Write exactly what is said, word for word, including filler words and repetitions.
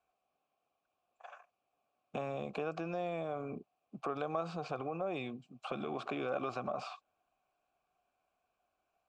eh, que no tiene problemas hacia alguno y solo busca ayudar a los demás.